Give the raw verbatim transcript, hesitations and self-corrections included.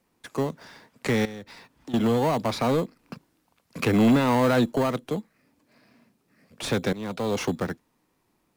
que y luego ha pasado que en una hora y cuarto se tenía todo súper